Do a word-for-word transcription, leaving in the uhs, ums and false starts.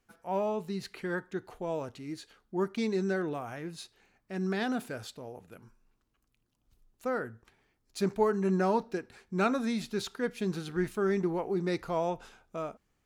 all these character qualities working in their lives and manifest all of them. Third, it's important to note that none of these descriptions is referring to what we may call uh,